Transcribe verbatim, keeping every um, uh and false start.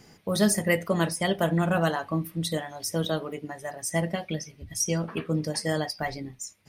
Usa el secret comercial per no revelar com funcionen els seus algoritmes de recerca, classificació i puntuació de les pàgines.